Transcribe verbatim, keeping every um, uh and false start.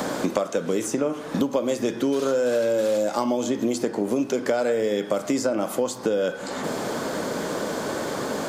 în partea băieților. După meci de tur am auzit niște cuvinte care Partizan a fost